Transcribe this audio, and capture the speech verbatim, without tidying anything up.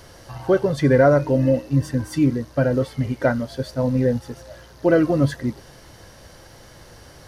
Fue considerada como insensible para los mexicanos estadounidenses por algunos críticos.